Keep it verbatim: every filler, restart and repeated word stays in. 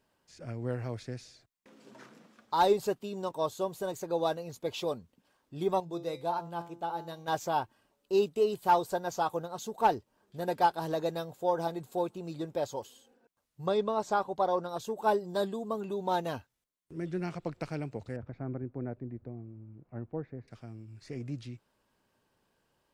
uh, warehouses. Ayon sa team ng Customs na nagsagawa ng inspeksyon, limang bodega ang nakitaan ng nasa eighty-eight thousand na sako ng asukal na nagkakahalaga ng four hundred forty million pesos. May mga sako pa raw ng asukal na lumang-luma na. Medyo nakakapagtaka lang po, kaya kasama rin po natin dito ang Armed Forces at ang C I D G.